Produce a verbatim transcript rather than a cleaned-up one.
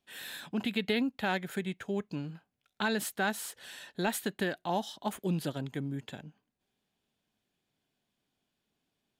Und die Gedenktage für die Toten, alles das lastete auch auf unseren Gemütern.